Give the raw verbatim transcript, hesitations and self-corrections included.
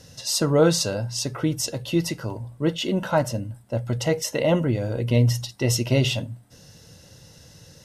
serosa secretes a cuticle rich in chitin that protects the embryo against desiccation.